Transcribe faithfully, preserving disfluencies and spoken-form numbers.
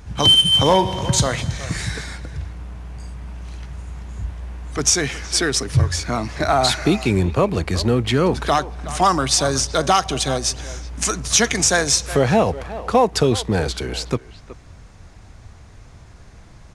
Hello? Oh, sorry. But ser seriously, folks. Um, uh, Speaking in public is no joke. Doc farmer says, a doctor says, f chicken says... For help, call Toastmasters, the